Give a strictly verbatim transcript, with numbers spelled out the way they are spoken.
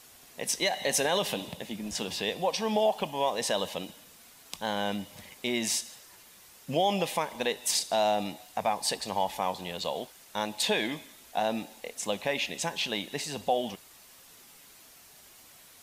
It's, yeah, it's an elephant, if you can sort of see it. What's remarkable about this elephant um, is, one, the fact that it's um, about six and a half thousand years old, and two, um, its location. It's actually, this is a boulder